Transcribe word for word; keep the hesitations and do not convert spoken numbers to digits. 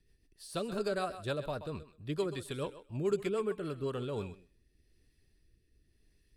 సంఘగరా జలపాతం దిగువ దిశలో మూడు కిలోమీటర్ల దూరంలో ఉంది.